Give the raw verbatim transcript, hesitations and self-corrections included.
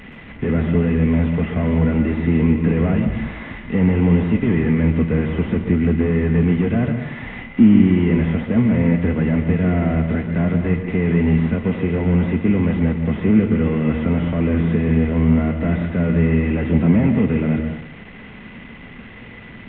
de basura i demés pues, fa un grandíssim treball en el municipi, evidentment tot és susceptible de, de millorar i en això estem eh, treballant per a tractar de que Benissa pues, sigui un municipi el més net possible, però això no sol és eh, una tasca de l'Ajuntament o de la